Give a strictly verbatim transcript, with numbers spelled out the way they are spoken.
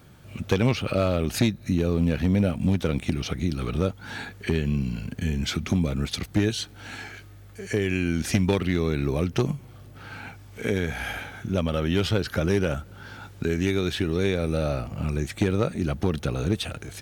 Tenemos al Cid y a doña Jimena muy tranquilos aquí, la verdad, en, en su tumba a nuestros pies, el cimborrio en lo alto, eh, la maravillosa escalera de Diego de Siloé a la, a la izquierda y la puerta a la derecha.